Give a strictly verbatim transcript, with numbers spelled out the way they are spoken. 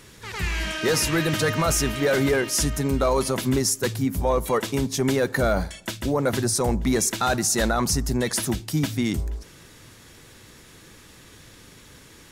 Yes, Rhythm Check Massive, we are here sitting in the house of Mister Keith Walford in Jamaica, owner of the sound B S Odyssey, and I'm sitting next to Keithy.